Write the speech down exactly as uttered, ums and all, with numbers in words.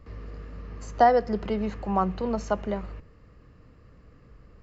ставят ли прививку манту на соплях